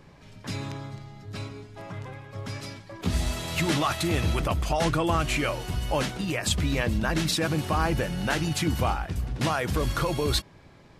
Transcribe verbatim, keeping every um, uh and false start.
You're locked in with the Paul Gallant Show on E S P N ninety-seven point five and ninety-two point five. Live from Cobos.